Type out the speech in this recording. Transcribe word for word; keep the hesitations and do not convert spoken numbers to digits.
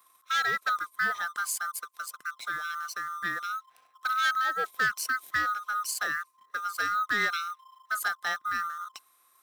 He didn't before had this sense of physical awareness and beauty, but he had never felt so firm and unsafe in his own beauty as at that moment.